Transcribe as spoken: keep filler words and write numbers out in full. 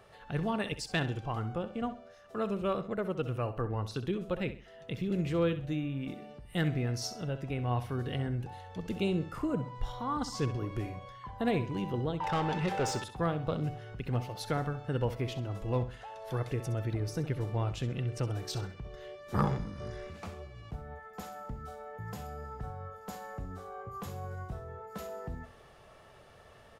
I'd want it expanded upon, but, you know, whatever, whatever the developer wants to do. But hey, if you enjoyed the ambience that the game offered and what the game could possibly be, then hey, leave a like, comment, hit the subscribe button, become a subscriber, hit the notification down below for updates on my videos. Thank you for watching, and until the next time.